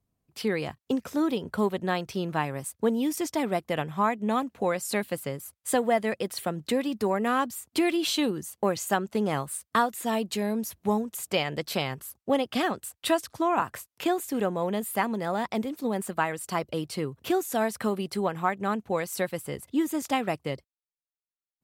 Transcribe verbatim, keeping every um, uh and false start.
bacteria, including COVID nineteen virus, when used as directed on hard, non-porous surfaces. So whether it's from dirty doorknobs, dirty shoes, or something else, outside germs won't stand a chance. When it counts, trust Clorox. Kill Pseudomonas, Salmonella, and influenza virus type A two. Kill SARS-C o V two on hard, non-porous surfaces. Use as directed.